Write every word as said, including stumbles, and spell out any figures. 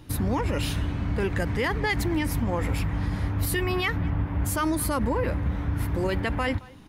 Сможешь? Только ты отдать мне сможешь. Всю меня? Саму собою? Вплоть до пальца.